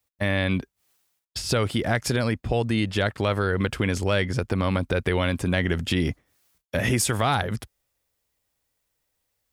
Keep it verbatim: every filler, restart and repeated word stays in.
And so he accidentally pulled the eject lever in between his legs at the moment that they went into negative G. Uh, he survived,